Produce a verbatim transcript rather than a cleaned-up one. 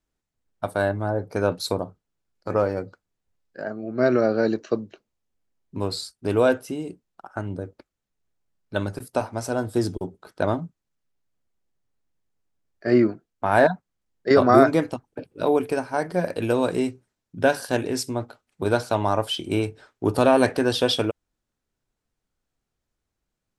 هفهمها لك كده بسرعة. إيه رأيك؟ يعني وماله يا غالي، اتفضل. بص دلوقتي عندك، لما تفتح مثلا فيسبوك، تمام ايوه، معايا؟ ايوه اه بيقوم جاي معاك. مطلع لك الأول كده حاجة اللي هو إيه، دخل اسمك ودخل معرفش إيه، وطالع لك كده شاشة اللي